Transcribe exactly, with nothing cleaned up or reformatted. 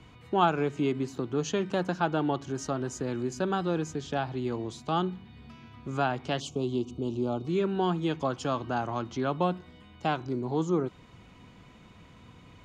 معرفی بیست و دو شرکت خدمات رسال سرویس مدارس شهری استان و کشف یک میلیاردی ماهی قاچاق در حاجی آباد تقدیم حضور